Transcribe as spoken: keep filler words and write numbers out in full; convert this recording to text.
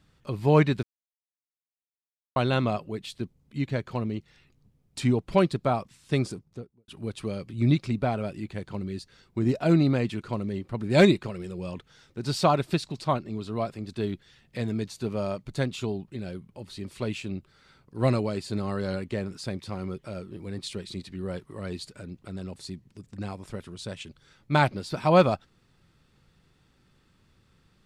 avoided the dilemma which the U K economy, to your point about things that, that which were uniquely bad about the U K economy, is we're the only major economy, probably the only economy in the world, that decided fiscal tightening was the right thing to do in the midst of a potential, you know, obviously inflation runaway scenario, again at the same time uh, when interest rates need to be ra- raised and, and then obviously the, now the threat of recession. Madness. But however,